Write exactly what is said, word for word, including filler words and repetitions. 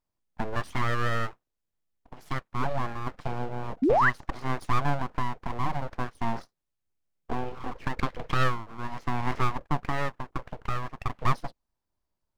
Vamos a ver esa pala, ¿no? Que las personas saben lo que poner, entonces fue complicado, ¿no? Esa época fue complicado de clases.